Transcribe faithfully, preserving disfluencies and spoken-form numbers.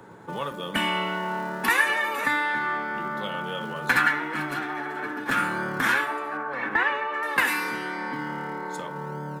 one of them. You can play on the other ones. So.